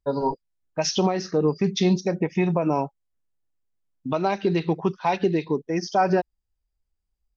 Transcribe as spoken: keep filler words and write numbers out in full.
करो, कस्टमाइज करो, फिर चेंज करके फिर बनाओ, बना के देखो, खुद खा के देखो, टेस्ट आ जाए।